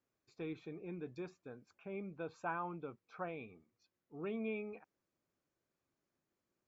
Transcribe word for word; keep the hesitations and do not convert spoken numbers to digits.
station in the distance came the sound of trains, ringing